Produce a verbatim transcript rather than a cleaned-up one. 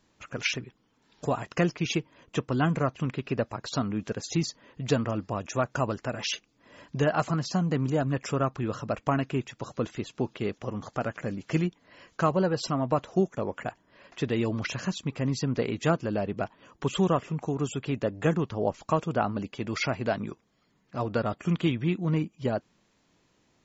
ورکړل شوي. خو اټکل کېږي چې په لاندې راتلونکي کې د پاکستان لوی درستیز جنرال باجوا کابل ته راشي. د افغانستان د ملي امنیت شورا په یو خبرپاڼه کې چې په خپل فیسبوک کې پرون خبره کړه لیکلي، کابل او اسلام آباد هوکړه وکړه چې د یو مشخص میکانیزم د ایجاد له لارې به په څو راتلونکو ورځو کې د ګډو توافقاتو د عملي کېدو شاهدان یو او د راتلونکي یوې اونۍ یا